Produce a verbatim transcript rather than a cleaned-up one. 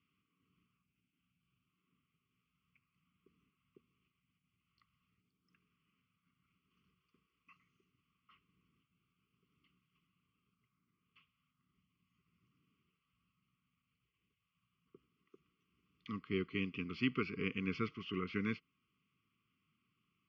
Ok, ok, entiendo. Sí, pues eh, en esas postulaciones